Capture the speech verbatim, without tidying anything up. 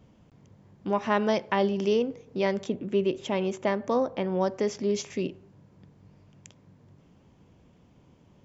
Mohamed Ali Lane Yan Kit Village Chinese Temple and Wolters Street